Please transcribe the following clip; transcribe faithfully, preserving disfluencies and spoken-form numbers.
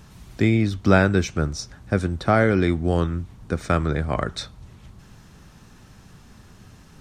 These blandishments have entirely won the family heart.